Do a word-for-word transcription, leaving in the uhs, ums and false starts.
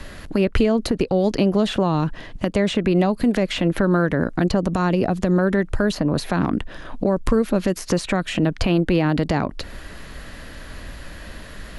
We appealed to the Old English law that there should be no conviction for murder until the body of the murdered person was found, or proof of its destruction obtained beyond a doubt.